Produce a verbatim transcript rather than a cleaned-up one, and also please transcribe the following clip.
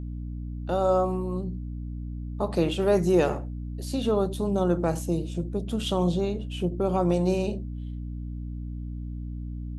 Euh, ok, je vais dire, si je retourne dans le passé, je peux tout changer, je peux ramener